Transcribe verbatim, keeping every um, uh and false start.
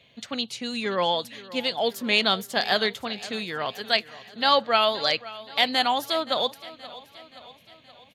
twenty-two-year-old giving ultimatums to other twenty-two-year-olds. It's like, no, bro. Like, and then also the ultimate.